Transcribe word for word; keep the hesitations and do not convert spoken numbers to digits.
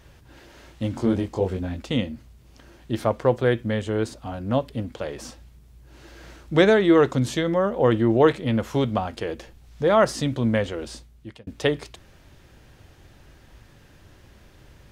including COVID nineteen, if appropriate measures are not in place. Whether you're a consumer or you work in a food market, there are simple measures you can take